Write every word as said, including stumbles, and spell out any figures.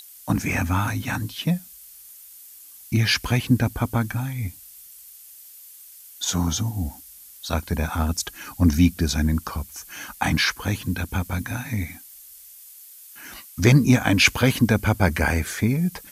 Und wer war Jantje? Ihr sprechender Papagei. So, so, sagte der Arzt und wiegte seinen Kopf. Ein sprechender Papagei. Wenn ihr ein sprechender Papagei fehlt,